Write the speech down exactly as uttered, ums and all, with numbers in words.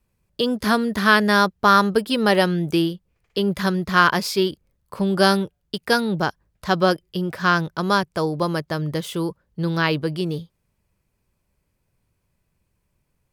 ꯏꯪꯊꯝꯊꯥꯅ ꯄꯥꯝꯕꯒꯤ ꯃꯔꯝꯗꯤ ꯏꯪꯊꯝꯊꯥ ꯑꯁꯤ ꯈꯨꯡꯒꯪ ꯏꯀꯪꯕ ꯊꯕꯛ ꯏꯪꯈꯥꯡ ꯑꯃ ꯇꯧꯕ ꯃꯇꯝꯗꯁꯨ ꯅꯨꯡꯉꯥꯏꯕꯒꯤꯅꯤ꯫